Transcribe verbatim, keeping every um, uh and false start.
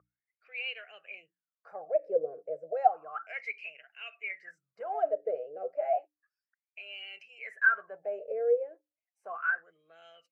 creator of a curriculum as well, y'all. Educator out there just doing the thing, okay? And he is out of the Bay Area. So I would love